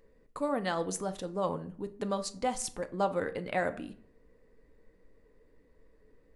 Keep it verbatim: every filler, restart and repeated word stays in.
Coronel was left alone with the most desperate lover in Araby.